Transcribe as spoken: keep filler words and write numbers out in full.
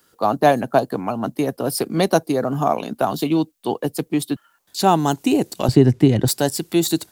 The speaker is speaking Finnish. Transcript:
joka on täynnä kaiken maailman tietoa. Että se metatiedon hallinta on se juttu, että sä pystyt saamaan tietoa siitä tiedosta, että sä pystyt